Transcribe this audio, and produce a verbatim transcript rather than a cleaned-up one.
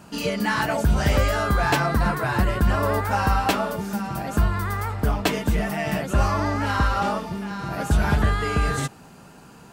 And I don't play around, not riding no calls. Don't get your head blown out. I'm trying to be a